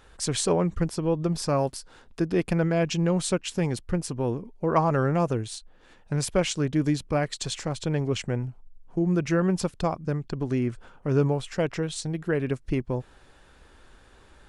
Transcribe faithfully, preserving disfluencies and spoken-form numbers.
are so unprincipled themselves that they can imagine no such thing as principle or honor in others, and especially do these blacks distrust an Englishman, whom the Germans have taught them to believe are the most treacherous and degraded of people.